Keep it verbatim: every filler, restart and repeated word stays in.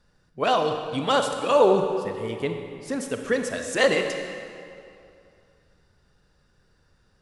Well, you must go, said Hagen, since the prince has said it.